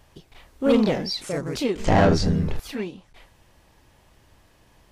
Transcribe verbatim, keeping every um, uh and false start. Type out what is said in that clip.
Windows Server two thousand three.